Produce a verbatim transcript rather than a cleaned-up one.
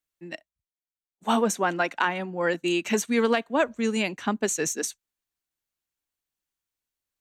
N what was one? Like, I am worthy 'cause we were like, "What really encompasses this?"